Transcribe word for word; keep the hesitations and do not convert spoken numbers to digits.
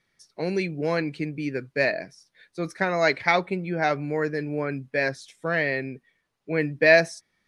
only one can be the best. So it's kind of like, how can you have more than one best friend when best